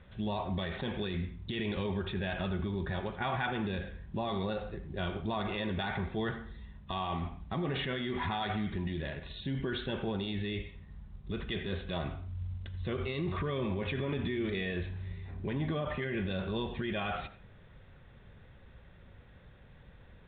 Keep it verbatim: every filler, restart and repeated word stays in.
by simply getting over to that other Google account without having to log uh, log in and back and forth. Um, I'm going to show you how you can do that. It's super simple and easy. Let's get this done. So in Chrome, what you're going to do is when you go up here to the little three dots,